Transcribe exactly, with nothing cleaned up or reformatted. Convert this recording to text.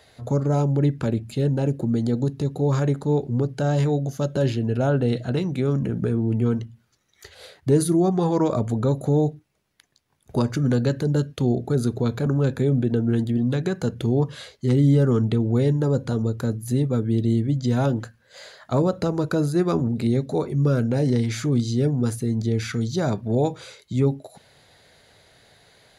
Kora muri parike nari kumenya gute ko hariko umutahe wo gufata General Alenguiyome Bunyoni. Desire Uwamahoro avuga ko kuwa cumi na gatandatu ukwezi kwa kane umwaka w'ibihumbi na mirongo ibiri na gatatu yari yarondewe n'abatamakazi babiri b'igihanga. Abo batamakazi bamubwiye ko Imana yahishuye mu masengesho yabo yo